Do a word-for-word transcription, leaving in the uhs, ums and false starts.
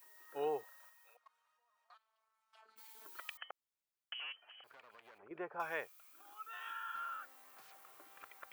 ओह, उसका रवैया नहीं देखा है।